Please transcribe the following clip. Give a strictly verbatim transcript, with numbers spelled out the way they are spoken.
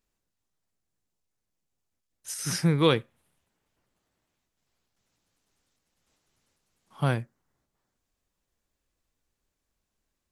すごい。はい。